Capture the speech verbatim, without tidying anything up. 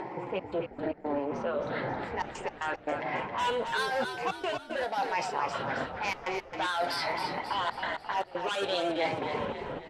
So that's about it. Um, I'll tell you a little bit about myself and about uh, uh, writing